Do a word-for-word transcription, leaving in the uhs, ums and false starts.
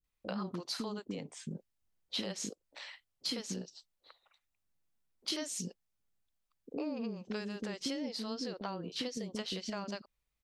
很不错的点子，确实，确实，确实，嗯嗯，对对对，其实你说的是有道理，确实你在学校在